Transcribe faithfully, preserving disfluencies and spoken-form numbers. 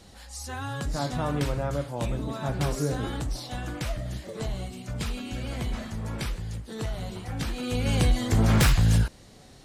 ค่าเช่านี่วันหน้าไม่พอมันมีค่าเช่าเพื่อนอีก